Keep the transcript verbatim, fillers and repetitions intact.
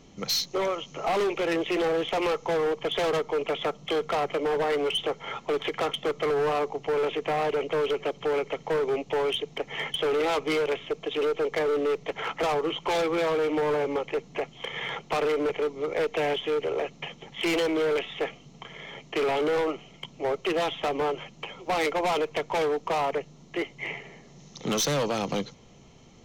No, alun perin siinä oli sama koulu, mutta seurakunta sattui kaatamaan vahingossa. Oliko se kaksituhattaluvun alkupuolella sitä aidan toiselta puolelta koivun pois, että se oli ihan vieressä, että silloin on käynyt niin, että rauduskoivuja oli molemmat, että parin metrin etäisyydellä, että siinä mielessä tilanne on, voi pitää saman, että vahinko vaan, että koivu kaadettiin. No se on vähän vahinko.